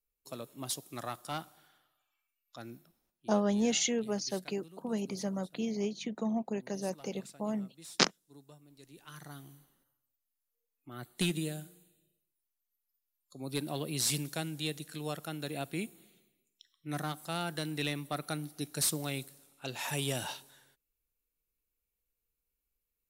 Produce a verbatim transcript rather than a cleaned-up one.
kalau masuk neraka kan abanyeshuri basabwe kubahiriza amabwiriza y'ikigo nko kureka za telefoni. Berubah menjadi arang, mati dia. Kemudian Allah izinkan dia dikeluarkan dari api neraka dan dilemparkan ke sungai Al-Hayah.